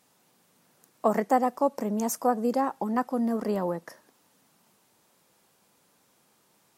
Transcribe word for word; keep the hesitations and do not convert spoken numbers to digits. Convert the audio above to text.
Horretarako premiazkoak dira honako neurri hauek.